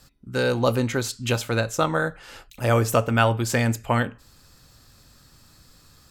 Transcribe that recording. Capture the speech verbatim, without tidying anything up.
the love interest just for that summer. I always thought the Malibu Sands part